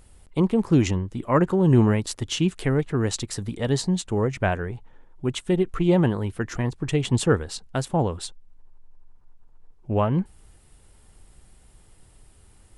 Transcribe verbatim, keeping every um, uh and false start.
In conclusion, the article enumerates the chief characteristics of the Edison storage battery, which fit it preeminently for transportation service, as follows. one.